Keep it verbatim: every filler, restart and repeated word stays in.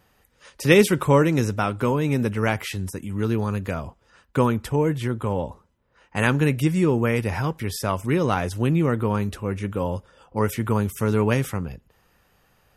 Today's recording is about going in the directions that you really want to go, going towards your goal. And I'm going to give you a way to help yourself realize when you are going towards your goal or if you're going further away from it.